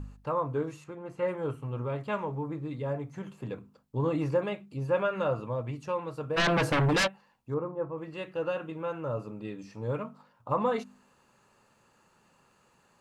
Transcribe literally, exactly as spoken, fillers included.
Tamam, dövüş filmi sevmiyorsundur belki ama bu bir yani kült film. Bunu izlemek izlemen lazım abi. Hiç olmasa beğenmesen bile yorum yapabilecek kadar bilmen lazım diye düşünüyorum. Ama